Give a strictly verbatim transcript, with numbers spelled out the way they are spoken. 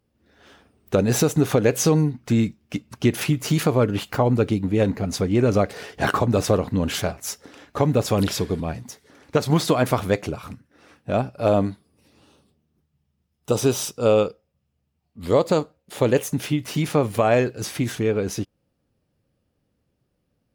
dann ist das eine Verletzung, die geht viel tiefer, weil du dich kaum dagegen wehren kannst, weil jeder sagt, ja komm, das war doch nur ein Scherz. Komm, das war nicht so gemeint. Das musst du einfach weglachen. Ja, ähm, das ist, äh, Wörter verletzen viel tiefer, weil es viel schwerer ist, sich